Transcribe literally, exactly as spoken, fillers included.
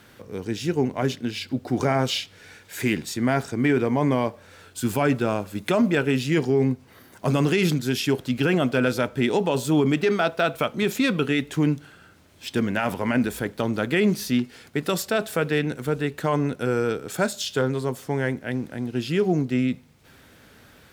Regierung eigentlich u Courage fehlt. Sie machen mehr oder minder so weiter wie Gambia-Regierung und dann regen sich auch die Gering an der S A P ober so mit dem dat wat mir vier berät tun, stimmen aber am Endeffekt dann dagegen sie mit der Stadt den die kann äh, feststellen, dass eng eng Regierung die